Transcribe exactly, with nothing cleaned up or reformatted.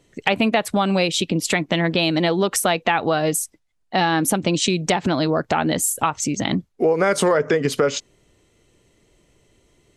I think that's one way she can strengthen her game. And it looks like that was um, something she definitely worked on this offseason. Well, and that's where I think especially